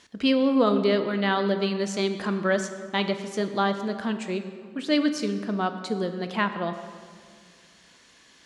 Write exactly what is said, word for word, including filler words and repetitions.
The people who owned it were now living the same cumbrous, magnificent life in the country, which they would soon come up to live in the capital.